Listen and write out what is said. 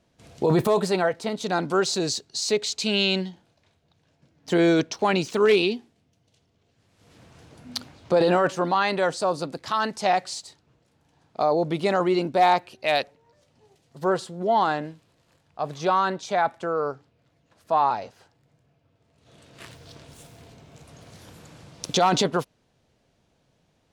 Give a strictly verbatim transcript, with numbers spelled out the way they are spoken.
We'll be focusing our attention on verses sixteen through twenty-three. But in order to remind ourselves of the context, uh, we'll begin our reading back at verse one of John chapter five. John chapter